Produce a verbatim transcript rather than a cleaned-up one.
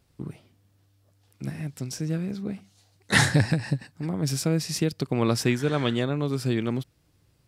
güey. Nah, entonces ya ves, güey. No mames, esa vez sí es cierto. Como a las seis de la mañana nos desayunamos